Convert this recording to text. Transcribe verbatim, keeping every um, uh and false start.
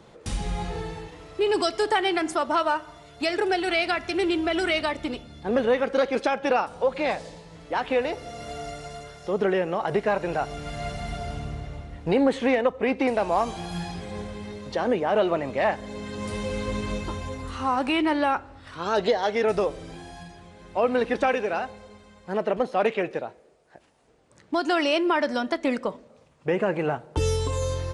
ನೀನು ಗೊತ್ತು ತಾನೇ ನನ್ನ ಸ್ವಭಾವ. ಎಲ್ರ ಮೇಲೂ ರೇಗಾಡ್ತೀನಿ, ನಿನ್ ಮೇಲೂ ರೇಗಾಡ್ತೀನಿ. ನನ್ನ ಮೇಲೆ ರೇಗಾಡ್ತೀರಾ, ಕಿರ್ಚಾಡ್ತೀರಾ? ಓಕೆ, ಯಾಕೆ ಹೇಳಿ? ಸೋದರಳಿ ಅನ್ನೋ ಅಧಿಕಾರದಿಂದ, ನಿಮ್ಮ ಶ್ರೀ ಅನ್ನೋ ಪ್ರೀತಿಯಿಂದ. ಮಾಮ್, ಜಾನು ಯಾರಲ್ವಾ ನಿಮ್ಗೆ? ಹಾಗೇನಲ್ಲ. ಹಾಗೆ ಆಗಿರೋದು. ಅವಳ ಮೇಲೆ ಕಿರ್ಚಾಡಿದ್ದೀರಾ, ನನ್ನ ಹತ್ರ ಬಂದು ಸಾರಿ ಕೇಳ್ತೀರಾ? ಮೊದಲು ಅವಳು ಏನ್ ಮಾಡಿದ್ಲು ಅಂತ ತಿಳ್ಕೊ. ಬೇಕಾಗಿಲ್ಲ.